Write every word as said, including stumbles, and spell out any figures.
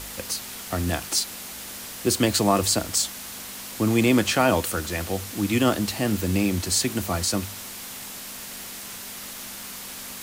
are nets. This makes a lot of sense. When we name a child, for example, we do not intend the name to signify some